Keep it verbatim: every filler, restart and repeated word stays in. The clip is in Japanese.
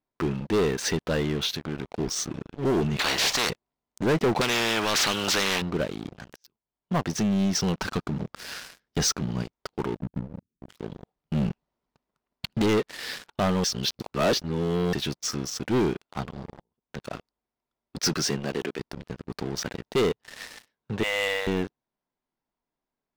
ぷんで整体をしてくれるコースをお願いして、だいたいお金はさんぜんえんぐらいなんですよ。まあ別にその高くも安くもないところ。うん。で、あの、その人が足の施術する、あの、なんか、うつ伏せになれるベッドみたいなことをされて、で、